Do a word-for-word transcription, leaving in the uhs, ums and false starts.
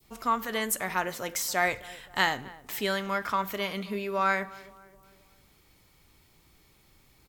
confidence or how to like start um, feeling more confident in who you are.